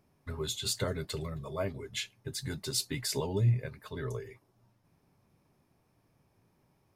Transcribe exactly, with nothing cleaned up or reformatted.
who has just started to learn the language, it's good to speak slowly and clearly.